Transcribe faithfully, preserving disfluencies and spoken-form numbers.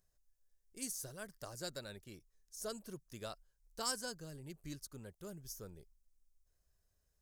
ఈ సలాడ్ తాజాదనానికి, సంతృప్తిగా, తాజా గాలిని పీల్చుకున్నట్టు అనిపిస్తోంది.